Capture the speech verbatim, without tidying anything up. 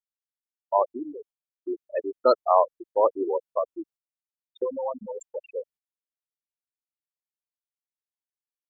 or image is edited out before it was published, so no one knows for sure.